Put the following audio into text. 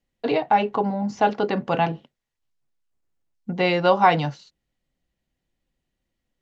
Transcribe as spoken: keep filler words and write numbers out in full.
historia hay como un salto temporal de dos años.